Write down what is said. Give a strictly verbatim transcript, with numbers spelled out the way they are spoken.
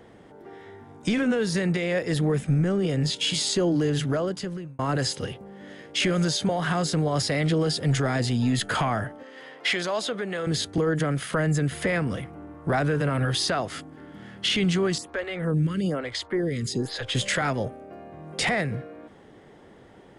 Even though Zendaya is worth millions, she still lives relatively modestly. She owns a small house in Los Angeles and drives a used car. She has also been known to splurge on friends and family, rather than on herself. She enjoys spending her money on experiences such as travel. ten.